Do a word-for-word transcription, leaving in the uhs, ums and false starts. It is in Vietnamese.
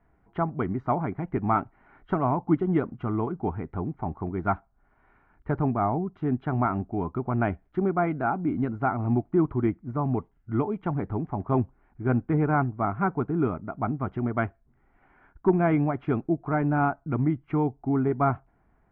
một trăm bảy mươi sáu hành khách thiệt mạng, trong đó quy trách nhiệm cho lỗi của hệ thống phòng không gây ra. Theo thông báo trên trang mạng của cơ quan này, chiếc máy bay đã bị nhận dạng là mục tiêu thù địch do một lỗi trong hệ thống phòng không gần Tehran và hai quả tên lửa đã bắn vào chiếc máy bay. Cùng ngày, Ngoại trưởng Ukraine Dmytro Kuleba